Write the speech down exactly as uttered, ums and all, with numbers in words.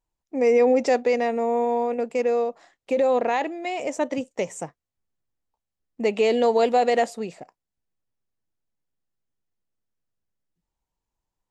Me dio mucha pena, no, no quiero, quiero ahorrarme esa tristeza de que él no vuelva a ver a su hija.